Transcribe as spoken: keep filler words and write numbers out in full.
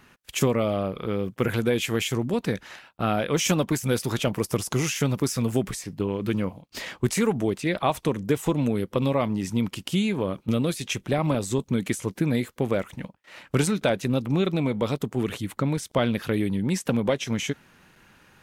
вчора, переглядаючи ваші роботи. Ось що написано, я слухачам просто розкажу, що написано в описі до, до нього. У цій роботі автор деформує панорамні знімки Києва, наносячи плями азотної кислоти на їх поверхню. В результаті над мирними багатоповерхівками спальних районів міста ми бачимо, що